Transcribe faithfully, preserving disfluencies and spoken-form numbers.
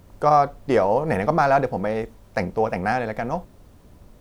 ก็เดี๋ยวไหนๆก็มาแล้วเดี๋ยวผมไปแต่งตัวแต่งหน้าเลยแล้วกันเนาะ